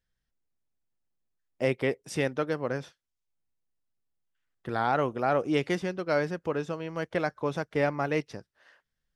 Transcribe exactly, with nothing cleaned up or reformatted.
Es que siento que por eso. Claro, claro. Y es que siento que a veces por eso mismo es que las cosas quedan mal hechas.